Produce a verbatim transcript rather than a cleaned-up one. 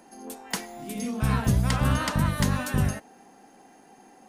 You might